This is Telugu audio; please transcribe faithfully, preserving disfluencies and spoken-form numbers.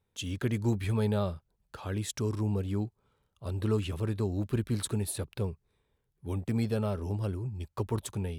చీకటి గూభ్యమైన ఖాళీ స్టోర్ రూమ్ మరియు అందులో ఎవరిదో ఊపిరి పీల్చుకునే శబ్దం ఒంటిమీద నా రోమాలు నిక్కపొడుచుకున్నాయి.